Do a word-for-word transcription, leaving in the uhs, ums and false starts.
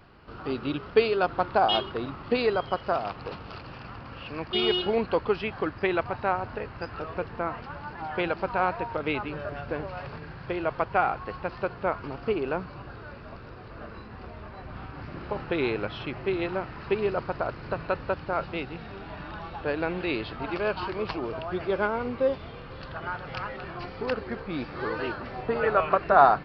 Vedi il pelapatate, il pelapatate. Sono qui appunto così col pelapatate, ta ta ta ta. Pelapatate, qua vedi? Pelapatate, ta ta ta. Ma pela? Un po' pela, sì, pela, pelapatate, ta ta ta ta, vedi? Thailandese di diverse misure, più grande oppure più piccolo, vedi? Pelapatate.